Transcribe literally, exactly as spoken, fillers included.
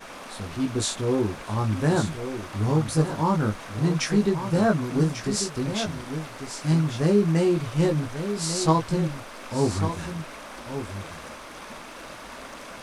So he bestowed on them robes of honor and entreated them with distinction, and they made him sultan over them.